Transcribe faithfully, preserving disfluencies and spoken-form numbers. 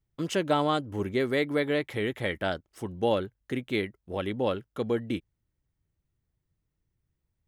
आमच्या गांवांत भुरगे वेगवेगळे खेळ खेळटात, फुटबॉल, क्रिकेट, व्हॉलीबॉल, कबड्डी.